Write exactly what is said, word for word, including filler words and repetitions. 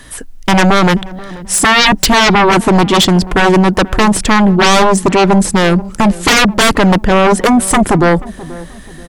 In a moment, so terrible was the magician's poison that the prince turned white as the driven snow, and fell back on the pillows insensible.